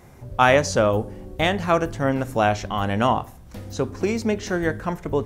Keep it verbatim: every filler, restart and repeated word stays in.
I S O, and how to turn the flash on and off. So please make sure you're comfortable